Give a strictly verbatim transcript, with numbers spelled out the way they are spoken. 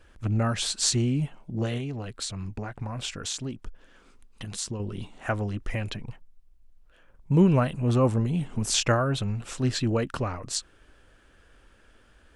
The Narshe Sea lay like some black monster asleep, and slowly, heavily panting. Moonlight was over me, with stars and fleecy white clouds.